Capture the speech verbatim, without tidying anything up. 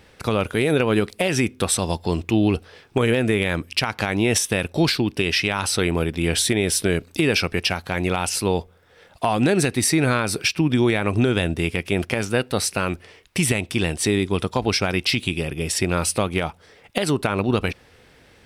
Kadarkai Endre vagyok, ez itt a Szavakon túl. Mai vendégem Csákányi Eszter, Kossuth és Jászai Mari díjas színésznő, édesapja Csákányi László. A Nemzeti Színház stúdiójának növendékeként kezdett, aztán tizenkilenc évig volt a kaposvári Csiki Gergely Színház tagja. Ezután a Budapest